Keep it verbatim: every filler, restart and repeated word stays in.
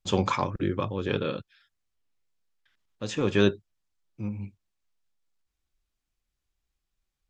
中考虑吧。我觉得，而且我觉得，嗯。